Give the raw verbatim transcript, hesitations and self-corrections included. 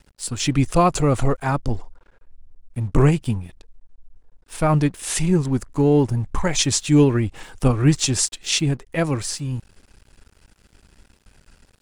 So she bethought her of her apple, and breaking it, found it filled with gold and precious jewelry, the richest she had ever seen.